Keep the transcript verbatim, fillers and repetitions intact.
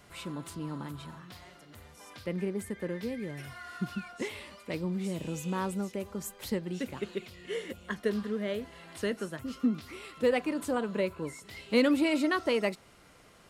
všemocnýho manžela. Ten, kdyby se to dověděl, tak ho může rozmáznout jako střevlíka. A ten druhej, co je to zač? To je taky docela dobrý kluk. Jenomže je ženatý, takže